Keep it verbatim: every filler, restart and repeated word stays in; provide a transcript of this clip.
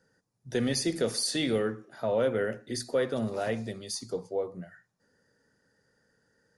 The music of Sigurd, however, is quite unlike the music of Wagner.